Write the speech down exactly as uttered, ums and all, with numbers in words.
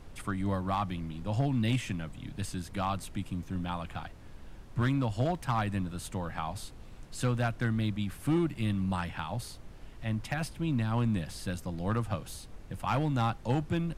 for you are robbing me, the whole nation of you. This is God speaking through Malachi. Bring the whole tithe into the storehouse, so that there may be food in my house, and test me now in this, says the Lord of hosts, if I will not open